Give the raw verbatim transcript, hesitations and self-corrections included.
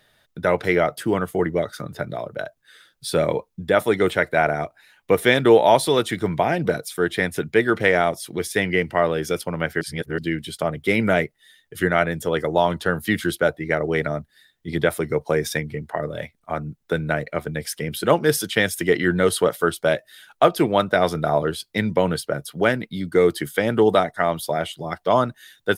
That'll pay out two hundred forty bucks on a ten dollar bet. So definitely go check that out. But FanDuel also lets you combine bets for a chance at bigger payouts with same game parlays. That's one of my favorite things to do just on a game night. If you're not into like a long-term futures bet that you got to wait on, you can definitely go play a same game parlay on the night of a Knicks game. So don't miss the chance to get your no sweat first bet up to one thousand dollars in bonus bets when you go to FanDuel.com slash locked on. That's